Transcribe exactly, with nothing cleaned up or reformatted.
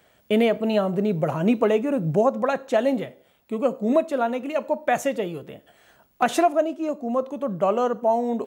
इन्हें अपनी आमदनी बढ़ानी पड़ेगी और एक बहुत बड़ा चैलेंज है, क्योंकि हुकूमत चलाने के लिए आपको पैसे चाहिए होते हैं। अशरफ गनी की हुकूमत को तो डॉलर, पाउंड